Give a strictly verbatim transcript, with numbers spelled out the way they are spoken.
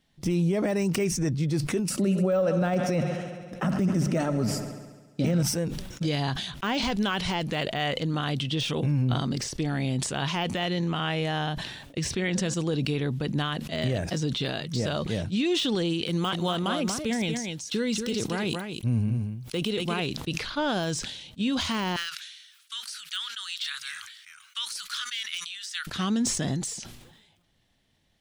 Do you ever had any cases that you just couldn't sleep well at night saying, I think this guy was yeah. innocent? Yeah, I have not had that uh, in my judicial mm-hmm. um, experience. I had that in my uh, experience as a litigator, but not a, yes. as a judge. Yeah, so yeah. usually in my, well, in my, well, experience, my experience, juries, juries get it get right. It right. Mm-hmm. They get it they right get it. because you have folks who don't know each other, yeah. folks who come in and use their common sense